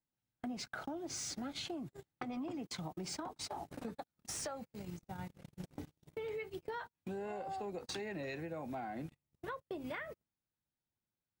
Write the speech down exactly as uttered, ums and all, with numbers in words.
And his colour's smashing. And he nearly tore my socks off. So pleased, I've been. How many have you got? Uh, I've still got tea in here, if you don't mind. Not been now.